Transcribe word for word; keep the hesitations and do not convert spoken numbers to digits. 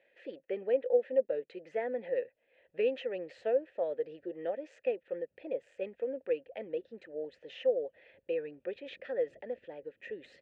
feet, then went off in a boat to examine her, venturing so far that he could not escape from the pinnace sent from the brig and making towards the shore, bearing British colours and a flag of truce.